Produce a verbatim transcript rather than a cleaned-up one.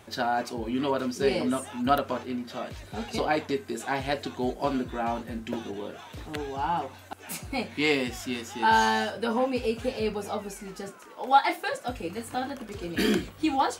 charts, or you know what I'm saying. Yes. I'm not not about any charts. Okay. So I did this. I had to go on the ground and do the work. Oh wow. yes, yes, yes. Uh, the homie A K A was obviously just well at first. Okay, let's start at the beginning. He was